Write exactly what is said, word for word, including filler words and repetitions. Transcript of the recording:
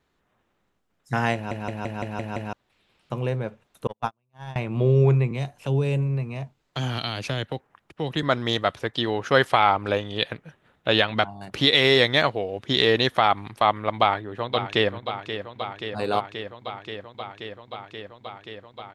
ใช่ครับใช่ครับใช่ครับใช่ครับต้องเล่นแบบตัวฟังง่ายมูนอย่างเงี้ยสเวนอย่างเงี้ยอ่าอ่าใช่พวกพวกที่มันมีแบบสกิลช่วยฟาร์มอะไรอย่างเงี้ยแต่อย่างแบบ พี เอ อย่างเงี้ยโอ้โห พี เอ นี่ฟาร์มฟาร์มลำบากอยู่ช่วงต้นเกมต้นเกมต้นเกมต้นเกมต้นเกมต้นเกมต้นเกมต้นเกมต้นเกมต้นเกม